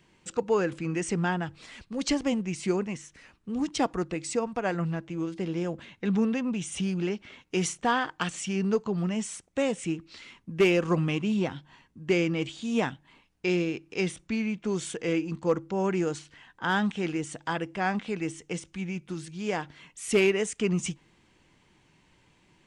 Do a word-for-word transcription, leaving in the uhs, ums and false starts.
Horóscopo del fin de semana. Muchas bendiciones, mucha protección para los nativos de Leo. El mundo invisible está haciendo como una especie de romería, de energía, eh, espíritus eh, incorpóreos, ángeles, arcángeles, espíritus guía, seres que ni siquiera